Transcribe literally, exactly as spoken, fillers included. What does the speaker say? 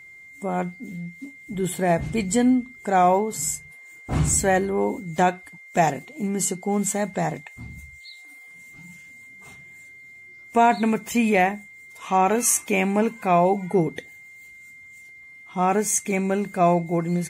दूसरा है pigeon, crows, swallow, duck, parrot. इनमें से कौन सा है पैरट। पार्ट नंबर थ्री है हॉर्स, कैमल, काउ, गोट। हॉर्स, कैमल, काउ, गोट में